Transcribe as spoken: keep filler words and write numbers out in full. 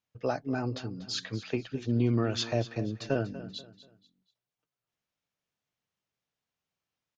black mountains, complete with numerous hairpin turns.